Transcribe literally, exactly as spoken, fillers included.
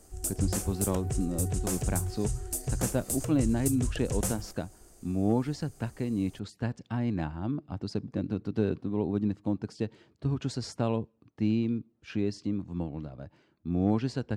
keď som si pozeral túto prácu, taká tá úplne najjednoduchšia otázka. Môže sa také niečo stať aj nám? A to, sa, to, to, to, to bolo uvedené v kontexte toho, čo sa stalo tým šiestim v Moldave. Môže sa tak